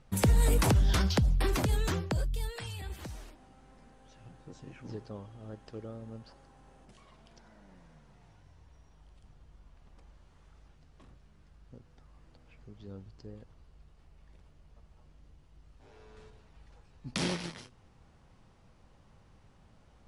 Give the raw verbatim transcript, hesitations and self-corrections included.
Ça c'est chaud. Attends, arrête-toi là, même. Hop, je peux vous inviter.